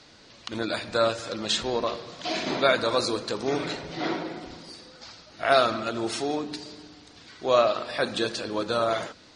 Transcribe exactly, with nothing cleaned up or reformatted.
من الأحداث المشهورة بعد غزوة تبوك عام الوفود وحجة الوداع